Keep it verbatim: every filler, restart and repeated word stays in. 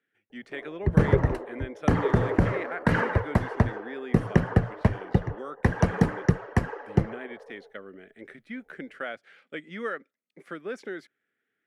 you take a little break, and then suddenly you're like, hey, I, I need to go do something really fun, which is work in the United States government. And could you contrast, like you were, for listeners